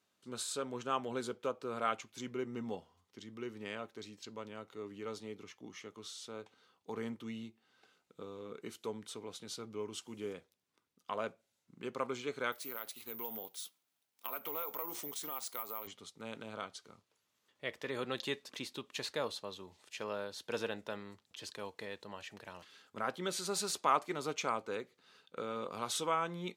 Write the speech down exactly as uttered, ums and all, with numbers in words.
jsme se možná mohli zeptat hráčů, kteří byli mimo, kteří byli vně a kteří třeba nějak výrazněji trošku už jako se orientují uh, i v tom, co vlastně se v Bělorusku děje. Ale je pravda, že těch reakcí hráčských nebylo moc. Ale tohle je opravdu funkcionářská záležitost, ne, ne hráčská. Jak tedy hodnotit přístup Českého svazu v čele s prezidentem českého hokeje Tomášem Králem? Vrátíme se zase zpátky na začátek. Hlasování